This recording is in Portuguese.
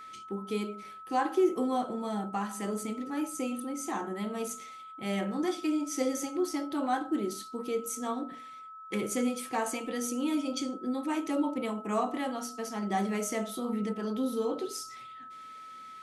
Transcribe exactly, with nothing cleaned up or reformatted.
Porque, claro que uma, uma parcela sempre vai ser influenciada, né? Mas é, não deixa que a gente seja cem por cento tomado por isso, porque senão, é, se a gente ficar sempre assim, a gente não vai ter uma opinião própria, a nossa personalidade vai ser absorvida pela dos outros.